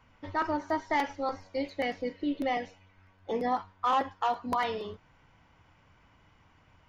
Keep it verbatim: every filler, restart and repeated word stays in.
Dawson's success was due to his improvements in the art of mining.